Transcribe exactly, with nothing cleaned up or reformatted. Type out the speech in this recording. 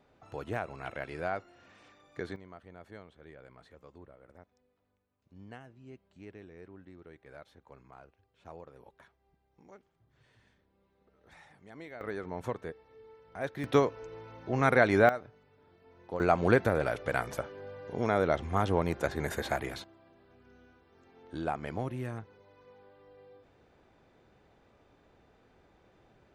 apoyar una realidad que sin imaginación sería demasiado dura, ¿verdad? Nadie quiere leer un libro y quedarse con mal sabor de boca. Bueno, mi amiga Reyes Monforte ha escrito una realidad con la muleta de la esperanza, una de las más bonitas y necesarias. La memoria